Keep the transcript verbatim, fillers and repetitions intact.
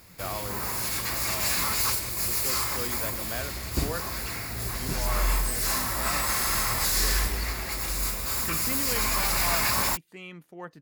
dollars. Um, just goes to show you that no matter the sport, you are a fantasy talent. Continuing on our hockey theme for today.